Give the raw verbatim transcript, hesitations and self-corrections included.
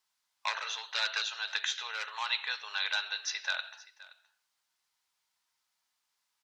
El resultat és una textura harmònica d'una gran densitat.